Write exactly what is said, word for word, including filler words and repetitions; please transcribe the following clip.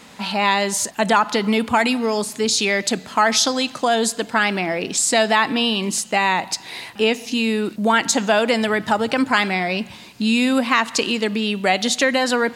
has adopted new party rules this year to partially close the primary. So that means that if you want to vote in the Republican primary, you have to either be registered as a